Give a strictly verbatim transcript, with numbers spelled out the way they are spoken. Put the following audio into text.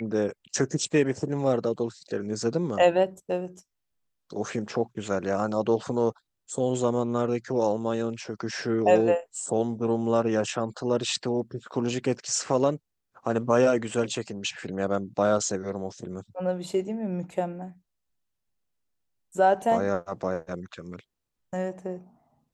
Şimdi Çöküş diye bir film vardı, Adolf Hitler'in, izledin mi? Evet, evet. O film çok güzel ya. Hani Adolf'un o son zamanlardaki o Almanya'nın çöküşü, o Evet. son durumlar, yaşantılar, işte o psikolojik etkisi falan, hani bayağı güzel çekilmiş bir film ya. Ben bayağı seviyorum o filmi. Sana bir şey diyeyim mi? Mükemmel. Zaten Bayağı bayağı mükemmel. evet, evet.